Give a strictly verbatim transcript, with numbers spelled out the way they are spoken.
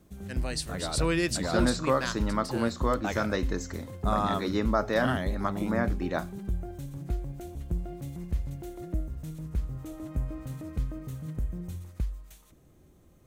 And vice versa. So it's gizonezkoak zein emakumezkoak izan daitezke, baina gehien batean emakumeak dira.